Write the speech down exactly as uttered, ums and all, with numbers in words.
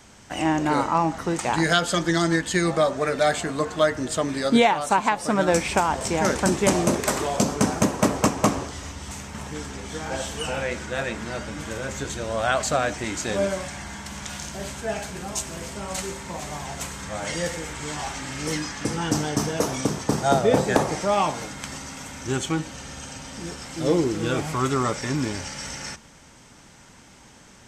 And uh, I'll include that. Do you have something on there too about what it actually looked like and some of the other yes, shots? Yes, I have some like of those shots, yeah, Good. from Jenny. That ain't, that ain't nothing. That's just a little outside piece, isn't it? Well, that's tracked it off. They saw this part off. Right. This is rotten. We laminate that one. Oh, this okay. is the problem. This one? Oh, yeah, further up in there.